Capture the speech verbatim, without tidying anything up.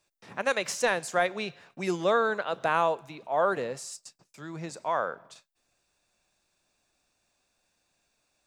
And that makes sense, right? We, we learn about the artist through his art.